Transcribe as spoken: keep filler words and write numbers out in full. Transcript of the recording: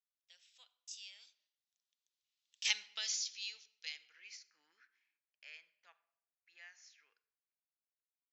The fourth-tier Campus View Primary School and Tobias Road.